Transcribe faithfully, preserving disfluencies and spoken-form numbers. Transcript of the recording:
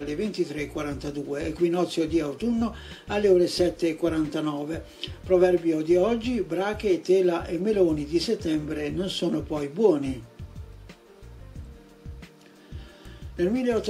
alle ventitré e quarantadue, equinozio di autunno alle ore sette e quarantanove. Proverbio di oggi: brache, tela e meloni di settembre non sono poi buoni. Nel